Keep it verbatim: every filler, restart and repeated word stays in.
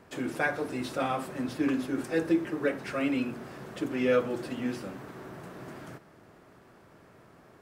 to faculty, staff and students who've had the correct training to be able to use them.